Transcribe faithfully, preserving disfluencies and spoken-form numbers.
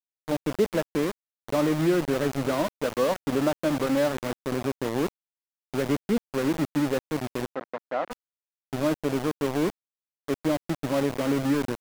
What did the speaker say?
vont se déplacer dans les lieux de résidence d'abord, puis le matin de bonne heure, ils vont être sur les autoroutes. Il y a des pistes, vous voyez, d'utilisation du téléphone portable. Ils vont être sur les autoroutes, et puis ensuite ils vont aller dans les lieux de